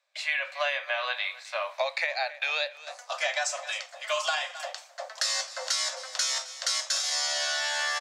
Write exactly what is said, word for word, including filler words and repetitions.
you to play a melody, so. Okay, I do it. Okay, I got something. It goes like.